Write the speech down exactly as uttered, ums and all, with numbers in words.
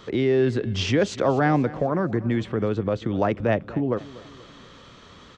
is just around the corner. Good news for those of us who like that cooler.